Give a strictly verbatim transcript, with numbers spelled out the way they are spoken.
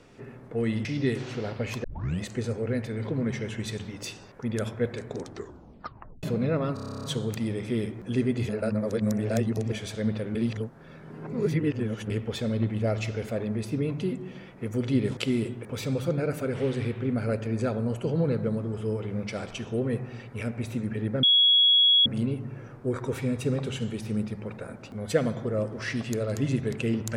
Poi incide sulla capacità di spesa corrente del comune, cioè sui servizi, quindi la coperta è corto. Torna in avanzo vuol dire che le vendite non li dai io necessariamente all'ericlo, si vede che possiamo indebitarci per fare investimenti e vuol dire che possiamo tornare a fare cose che prima caratterizzavano il nostro comune e abbiamo dovuto rinunciarci, come i campi estivi per i bambini o il cofinanziamento su investimenti importanti. Non siamo ancora usciti dalla crisi perché il